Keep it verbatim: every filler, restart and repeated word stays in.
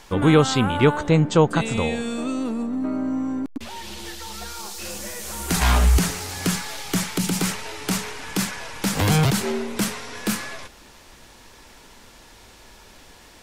信義魅力店長活動。